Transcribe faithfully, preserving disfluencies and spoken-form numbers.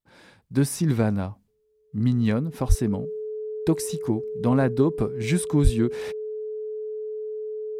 de Sylvana. Mignonne, forcément. Toxico, dans la dope jusqu'aux yeux.